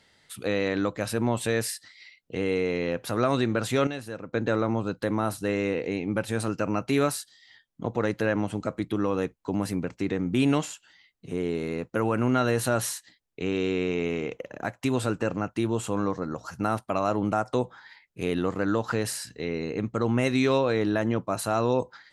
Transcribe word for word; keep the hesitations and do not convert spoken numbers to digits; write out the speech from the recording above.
eh, lo que hacemos es, eh, pues hablamos de inversiones, de repente hablamos de temas de eh, inversiones alternativas, ¿no? Por ahí traemos un capítulo de cómo es invertir en vinos, eh, pero bueno, una de esas eh, activos alternativos son los relojes. Nada más para dar un dato, eh, los relojes eh, en promedio el año pasado